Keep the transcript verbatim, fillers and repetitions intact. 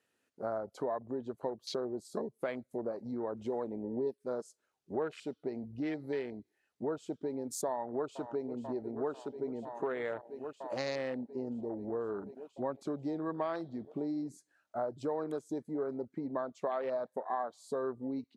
uh, to our Bridge of Hope service. So thankful that you are joining with us, worshiping, giving, worshiping in song, worshiping in giving, worshiping in prayer, and in the word. Want to again remind you, please uh, join us if you're in the Piedmont Triad for our Serve Week